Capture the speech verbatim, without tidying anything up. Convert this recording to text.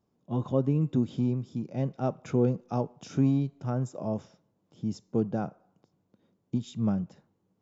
according to him he end up throwing out three tonnes of his product each month